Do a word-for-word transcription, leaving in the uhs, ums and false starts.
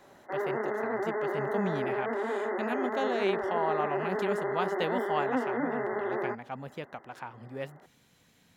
เปอร์เซ็นต์เกือบ สามสิบเปอร์เซ็นต์ ก็มีนะครับดังนั้นมันก็เลยพอเราลองนั่งคิดว่าสมมุติว่า stablecoin ราคาไม่ผันผวนแล้วกันนะครับเมื่อเทียบกับราคาของ ยู เอส